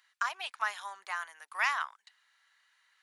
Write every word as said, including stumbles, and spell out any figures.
I make my home down in the ground.